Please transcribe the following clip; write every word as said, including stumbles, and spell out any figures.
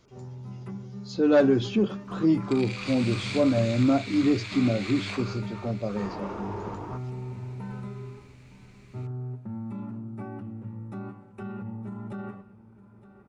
Cela le surprit qu'au fond de soi-même, il estimât juste cette comparaison.